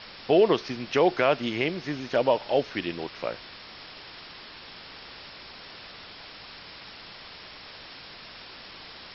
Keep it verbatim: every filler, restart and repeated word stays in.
Bonus, diesen Joker, die heben sie sich aber auch auf für den Notfall.